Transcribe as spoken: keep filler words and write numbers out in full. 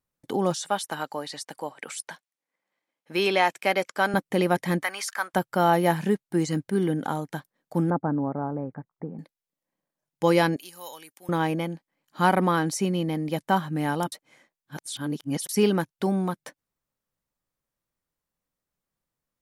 ulos vastahakoisesta kohdusta. Viileät kädet kannattelivat häntä niskan takaa ja ryppyisen pyllyn alta, kun napanuoraa leikattiin. Pojan iho oli punainen, harmaan sininen ja tahmea lapsi, silmät tummat,